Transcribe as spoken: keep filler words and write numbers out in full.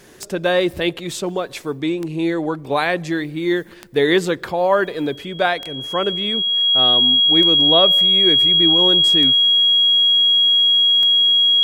Today, thank you so much for being here. We're glad you're here. There is a card in the pew back in front of you. Um, we would love for you if you'd be willing to